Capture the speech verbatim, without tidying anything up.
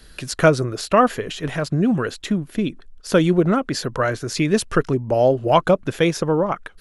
its cousin the starfish, it has numerous tube feet, so you would not be surprised to see this prickly ball walk up the face of a rock.